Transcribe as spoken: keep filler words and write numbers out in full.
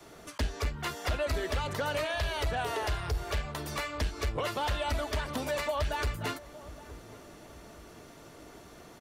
Olha esse canto quarenta. Roubaria no quarto, me conta.